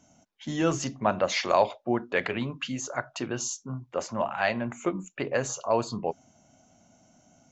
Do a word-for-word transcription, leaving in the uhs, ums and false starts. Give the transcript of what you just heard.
Hier sieht man das Schlauchboot der Greenpeace-Aktivisten, das nur einen fünf PS Außenbord hat.